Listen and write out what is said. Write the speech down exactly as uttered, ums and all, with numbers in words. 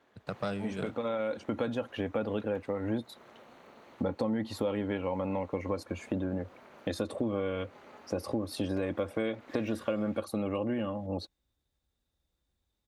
T'as pas eu... Je peux pas, je peux pas dire que j'ai pas de regrets, tu vois, juste... Bah tant mieux qu'ils soient arrivés, genre maintenant, quand je vois ce que je suis devenu. Et ça se trouve, euh, ça se trouve, si je les avais pas fait, peut-être je serais la même personne aujourd'hui, hein, on sait.